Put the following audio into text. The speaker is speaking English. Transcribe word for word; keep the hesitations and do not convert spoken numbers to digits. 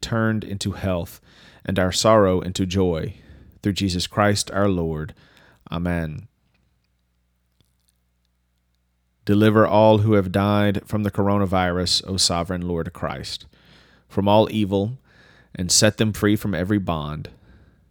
turned into health, and our sorrow into joy. Through Jesus Christ our Lord. Amen. Deliver all who have died from the coronavirus, O sovereign Lord Christ, from all evil, and set them free from every bond.